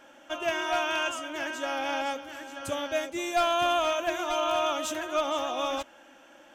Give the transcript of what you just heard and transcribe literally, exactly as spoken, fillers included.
از نجف تا به دیار عاشقان